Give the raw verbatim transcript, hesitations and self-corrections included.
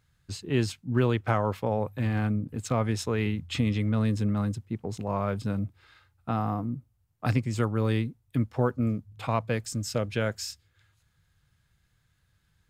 is, is really powerful, and it's obviously changing millions and millions of people's lives. And um, I think these are really important topics and subjects.